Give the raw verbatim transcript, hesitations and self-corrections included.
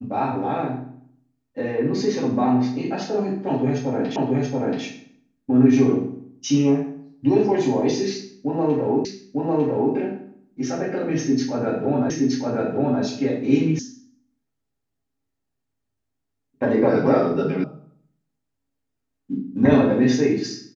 bar lá, é, não sei se era um bar, não sei, acho que era um, pronto, um restaurante, pronto, um restaurante. Mano, eu juro, tinha duas Rolls Royces, uma ao lado da outra, uma ao lado da outra, e sabe aquela Mercedes quadradona, Mercedes quadradona, acho que é M, tá ligado É da, agora? da B M W. Não, era Mercedes.